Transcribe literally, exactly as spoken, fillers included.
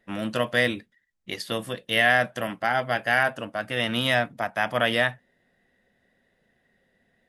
como un tropel. Y eso fue, era trompada para acá, trompada que venía, patada por allá.